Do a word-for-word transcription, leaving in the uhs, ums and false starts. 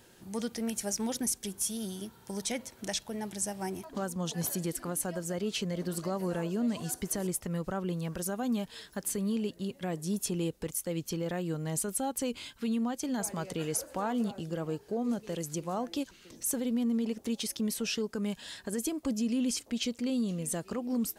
будут иметь возможность прийти и получать дошкольное образование. Возможности детского сада в Заречье наряду с главой района и специалистами управления образования оценили и родители. Представители районной ассоциации внимательно осмотрели спальни, игровые комнаты, раздевалки с современными электрическими сушилками, а затем поделились впечатлениями за круглым столом